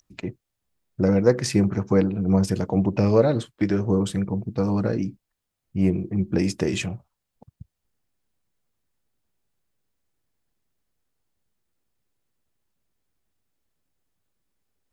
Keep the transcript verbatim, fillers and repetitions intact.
que la verdad que siempre fue el más de la computadora, los videojuegos en computadora y, y en, en PlayStation.